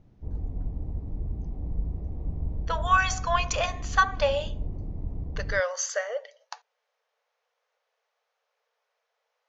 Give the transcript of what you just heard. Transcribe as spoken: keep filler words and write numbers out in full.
The war is going to end someday, the girl said.